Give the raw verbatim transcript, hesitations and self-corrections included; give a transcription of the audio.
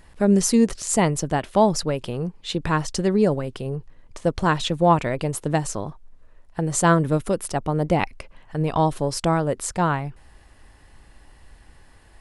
From the soothed sense of that false waking, she passed to the real waking, to the plash of water against the vessel, and the sound of a footstep on the deck, and the awful starlit sky.